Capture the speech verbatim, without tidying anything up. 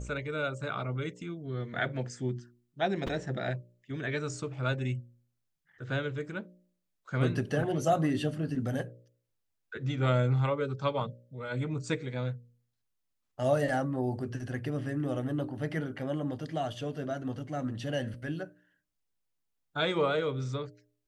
بس انا كده سايق عربيتي وقاعد مبسوط. بعد المدرسه بقى في يوم الاجازه الصبح بدري، انت فاهم الفكره. كنت وكمان بتعمل يا صاحبي شفرة البنات؟ دي ده نهار ابيض طبعا، واجيب موتوسيكل كمان. اه يا عم، وكنت تركبها فاهمني ورا منك، وفاكر كمان لما تطلع على الشاطئ بعد ما تطلع من شارع الفيلا. ايوه ايوه بالظبط.